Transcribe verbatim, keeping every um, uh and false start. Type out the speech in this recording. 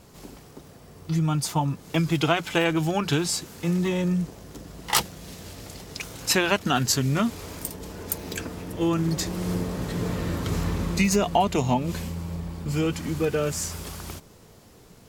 wie man es vom M P drei Player gewohnt ist, in den Zigarettenanzünder. Und dieser Autohonk wird über das